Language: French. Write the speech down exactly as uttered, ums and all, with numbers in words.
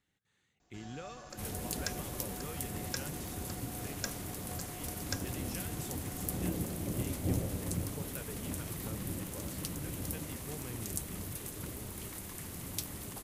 Et là, le problème encore là, il y a des gens qui se sont fait. Il y a des gens qui sont étudiants et qui ont pas travaillé par exemple l'année passée. Là, ils prennent des cours même l'été.